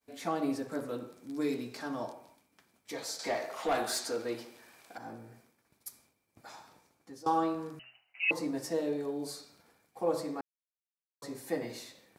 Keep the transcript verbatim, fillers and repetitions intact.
Chinese equivalent really cannot just get close to the um, design, quality materials, quality, quality finish